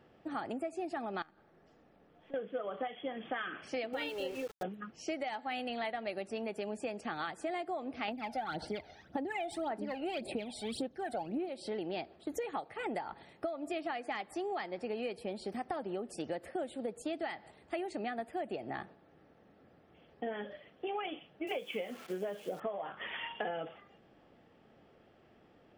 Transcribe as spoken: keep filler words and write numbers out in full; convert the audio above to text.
好，您在线上了吗？是是，我在线上。是，欢迎您。是的，欢迎您来到美国之音的节目现场啊！先来跟我们谈一谈郑老师。很多人说啊，这个月全食是各种月食里面是最好看的。跟我们介绍一下今晚的这个月全食，它到底有几个特殊的阶段？它有什么样的特点呢？嗯，因为月全食的时候啊，呃。